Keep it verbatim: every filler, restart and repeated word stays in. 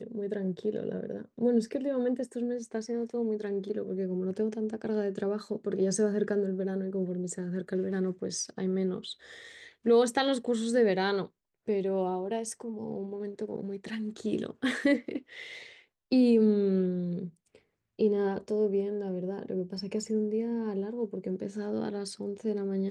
Muy tranquilo, la verdad. Bueno, es que últimamente estos meses está siendo todo muy tranquilo, porque como no tengo tanta carga de trabajo, porque ya se va acercando el verano y conforme se acerca el verano, pues hay menos. Luego están los cursos de verano, pero ahora es como un momento como muy tranquilo. Y, mm, y nada, todo bien, la verdad. Lo que pasa es que ha sido un día largo porque he empezado a las once de la mañana.